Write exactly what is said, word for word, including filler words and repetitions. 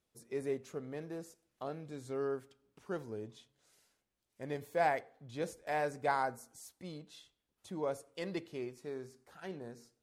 is a tremendous, undeserved privilege. And in fact, just as God's speech to us indicates his kindness,